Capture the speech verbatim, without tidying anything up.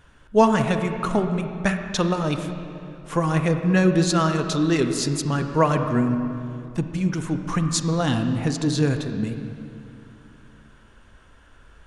Why have you called me back to life? For I have no desire to live, since my bridegroom, the beautiful Prince Milan, has deserted me.